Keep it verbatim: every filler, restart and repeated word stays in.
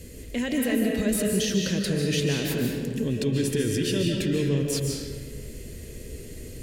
Er hat in seinem gepolsterten Schuhkarton geschlafen. Und du bist dir sicher, die Tür war zu?